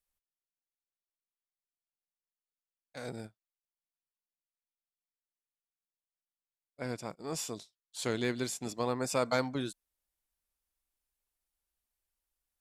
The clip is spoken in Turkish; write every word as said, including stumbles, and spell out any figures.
Yani evet ha- nasıl söyleyebilirsiniz bana mesela ben bu yüzden